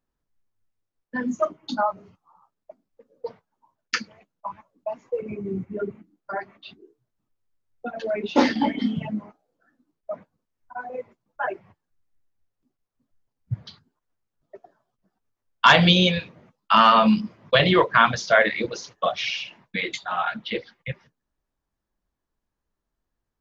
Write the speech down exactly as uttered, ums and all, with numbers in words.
And something about best way to deal with garbage collaboration. I mean, um, when your comment started, it was flush with uh, GIF.